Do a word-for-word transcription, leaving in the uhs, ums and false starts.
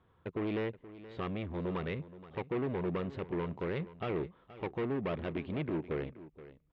কৰিলে স্বামী হনুমানে সকলো মনোবাঞ্ছা পূৰণ কৰে আৰু সকলো বাধা বিঘিনি দূৰ কৰে।